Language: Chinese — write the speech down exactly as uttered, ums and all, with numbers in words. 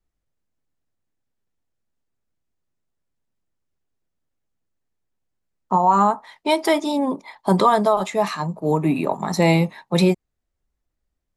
好啊，因为最近很多人都有去韩国旅游嘛，所以我其实